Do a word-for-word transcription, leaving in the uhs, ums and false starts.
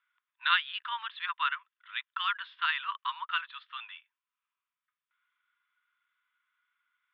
నా ఈ-కామర్స్ వ్యాపారం రికార్డు స్థాయిలో అమ్మకాలు చూస్తోంది.